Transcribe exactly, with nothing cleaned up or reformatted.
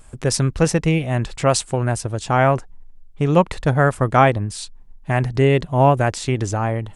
With the simplicity and trustfulness of a child, he looked to her for guidance, and did all that she desired.